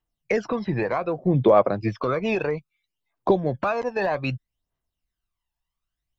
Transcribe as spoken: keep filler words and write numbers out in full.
Es considerado junto a Francisco de Aguirre como padre de la